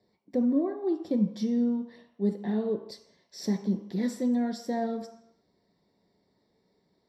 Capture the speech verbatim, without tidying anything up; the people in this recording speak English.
The more we can do without second guessing ourselves,